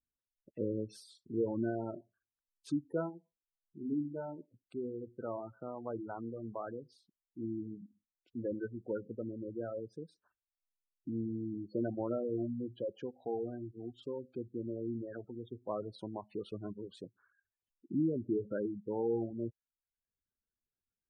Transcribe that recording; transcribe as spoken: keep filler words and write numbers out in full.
Es de una chica linda que trabaja bailando en bares y vende su cuerpo también ella a veces. Y se enamora de un muchacho joven ruso que tiene dinero porque sus padres son mafiosos en Rusia. Y empieza ahí todo una